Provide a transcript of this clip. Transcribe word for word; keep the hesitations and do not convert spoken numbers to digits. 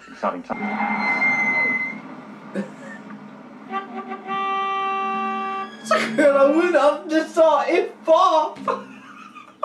Exciting time. Så kører der udenom, det står et for.